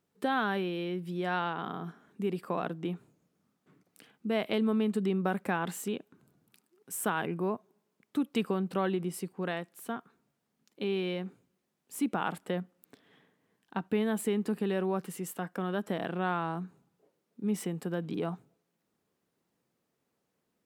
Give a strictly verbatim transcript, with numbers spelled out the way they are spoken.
e via di ricordi. Beh, è il momento di imbarcarsi. Salgo, tutti i controlli di sicurezza e si parte. Appena sento che le ruote si staccano da terra, mi sento da Dio.